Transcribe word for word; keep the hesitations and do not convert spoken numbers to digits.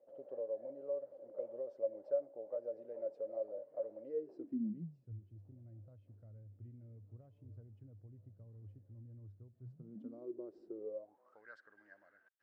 Tuturor românilor, un călduros la mulți ani, cu ocazia Zilei Naționale a României. Să fim uniți, să ne cinstim înaintașii care, prin curaj și înțelepciune politică, au reușit în o mie nouă sute optsprezece la Alba să făurească România Mare.